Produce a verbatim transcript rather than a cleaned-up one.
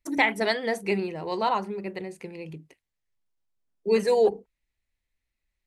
بتاعت زمان ناس جميلة، والله العظيم بجد ناس جميلة جدا. وذوق.